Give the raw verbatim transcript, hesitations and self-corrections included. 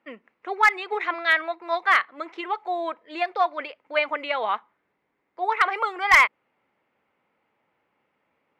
ทุกวันนี้กูทำงานงกๆอ่ะมึงคิดว่ากูเลี้ยงตัวกูกูเองคนเดียวเหรอกูก็ทำให้มึงด้วยแหละ